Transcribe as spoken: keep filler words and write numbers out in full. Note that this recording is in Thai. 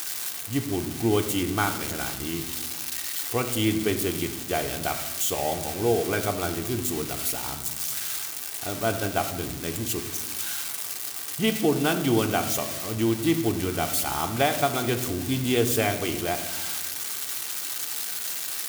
ญี่ปุ่นกลัวจีนมากในขณะนี้เพราะจีนเป็นเศรษฐกิจใหญ่อันดับสองของโลกและกำลังจะขึ้นสู่อันดับสามอันดับหนึ่งในที่สุดญี่ปุ่นนั้นอยู่อันดับสองอยู่ญี่ปุ่นอยู่อันดับสามและกำลังจะถูกอินเดียแซงไปอีกแล้ว